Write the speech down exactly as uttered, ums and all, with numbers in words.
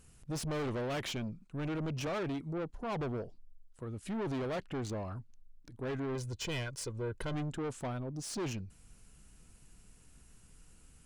This mode of election rendered a majority more probable, for the fewer the electors are, the greater is the chance of their coming to a final decision.